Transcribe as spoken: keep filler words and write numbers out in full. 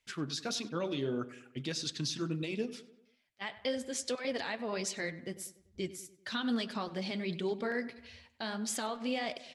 we were discussing earlier, I guess, is considered a native? That is the story that I've always heard. It's it's commonly called the Henry Dulberg um, salvia.